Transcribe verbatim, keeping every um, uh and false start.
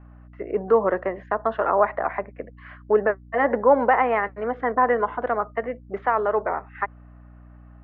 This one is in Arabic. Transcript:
الظهر، كانت الساعه اتناشر او واحدة او حاجه كده. والبنات جم بقى يعني مثلا بعد المحاضره ما ابتدت بساعه الا ربع